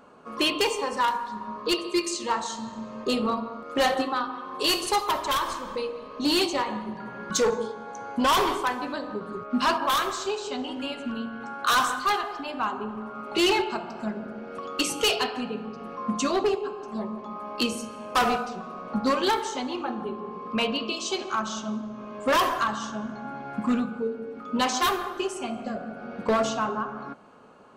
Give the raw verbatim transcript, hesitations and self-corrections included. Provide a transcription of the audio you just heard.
तैतीस हजार की एक फिक्स राशि एवं प्रतिमाह एक सौ पचास रुपए लिए जाएंगे जो कि नॉन रिफंडेबल होगी। भगवान श्री शनिदेव में आस्था रखने वाले प्रिय भक्तगण, इसके अतिरिक्त जो भी भक्तगण इस पवित्र दुर्लभ शनि मंदिर, मेडिटेशन आश्रम, व्रत आश्रम, गुरुकुल, नशा मुक्ति सेंटर, गौशाला